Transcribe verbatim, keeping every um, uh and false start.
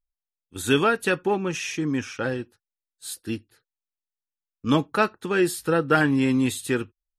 Взывать о помощи мешает стыд. Но как твои страдания нестерпимы,